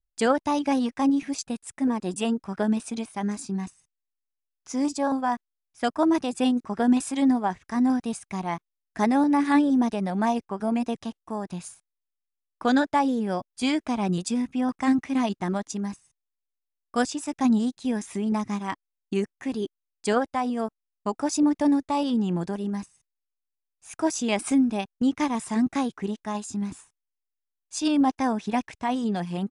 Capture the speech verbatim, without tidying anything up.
上体が床に伏してつくまで前こごめする冷まします。通常は、そこまで前こごめするのは不可能ですから、可能な範囲までの前こごめで結構です。この体位をじゅうからにじゅうびょうかんくらい保ちます。ご静かに息を吸いながら、ゆっくり上体をお腰元の体位に戻ります。少し休んでにからさんかい繰り返します。C 股を開く体位の変